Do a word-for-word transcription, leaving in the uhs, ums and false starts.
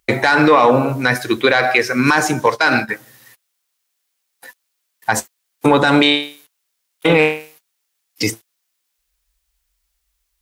conectando a una estructura que es más importante. Así como también